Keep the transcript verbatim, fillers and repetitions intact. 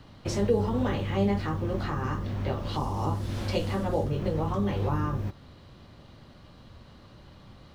ฉันดูห้องใหม่ให้นะคะคุณลูกค้าเดี๋ยวขอเช็คทางระบบนิดนึงว่าห้องไหนว่าง